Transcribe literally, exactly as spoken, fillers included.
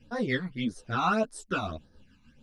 I hear he's hot stuff.